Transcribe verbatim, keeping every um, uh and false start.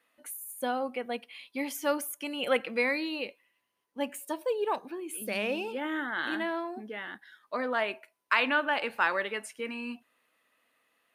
So good, like, "You're so skinny," like, very like, stuff that you don't really say, Yeah. you know? Yeah. Or, like, I know that if I were to get skinny